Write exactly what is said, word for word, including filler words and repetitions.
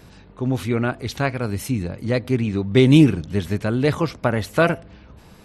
cómo Fiona está agradecida y ha querido venir desde tan lejos para estar